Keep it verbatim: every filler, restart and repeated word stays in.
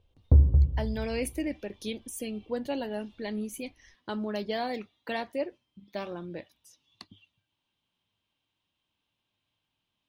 Al noroeste de Perkin se encuentra la gran planicie amurallada del cráter D'Alembert.